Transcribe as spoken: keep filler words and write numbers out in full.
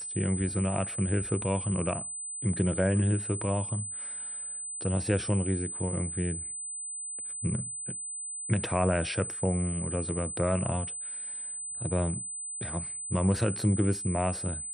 die irgendwie so eine Art von Hilfe brauchen oder im Generellen Hilfe brauchen, dann hast du ja schon ein Risiko irgendwie von mentaler Erschöpfung oder sogar Burnout. Aber ja, man muss halt zum gewissen Maße